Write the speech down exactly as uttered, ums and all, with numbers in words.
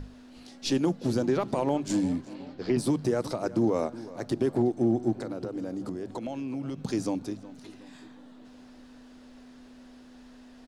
Chez nous, cousins, déjà parlons du réseau Théâtre Ado à, à Québec ou au, au Canada, Mélanie Goyette. Comment nous le présenter?